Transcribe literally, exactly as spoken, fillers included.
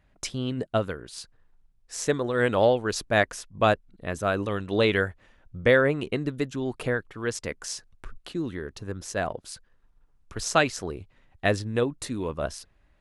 thirteen others. Similar in all respects, but, as I learned later, bearing individual characteristics peculiar to themselves, precisely as no two of us